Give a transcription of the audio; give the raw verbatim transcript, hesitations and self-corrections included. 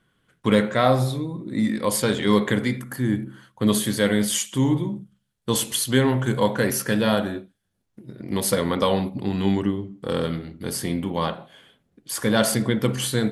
Por acaso, e- ou seja, eu acredito que quando eles fizeram esse estudo, eles perceberam que, ok, se calhar, eh, não sei, eu mandar um, um número, ahm, assim do ar, se calhar cinquenta por cento